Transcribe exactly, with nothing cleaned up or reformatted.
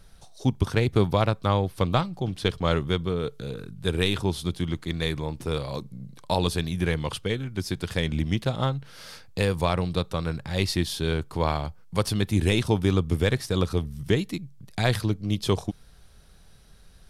goed begrepen waar dat nou vandaan komt, zeg maar. We hebben uh, de regels natuurlijk in Nederland. Uh, alles en iedereen mag spelen. Er zitten geen limieten aan. Uh, waarom dat dan een eis is uh, qua wat ze met die regel willen bewerkstelligen, weet ik eigenlijk niet zo goed.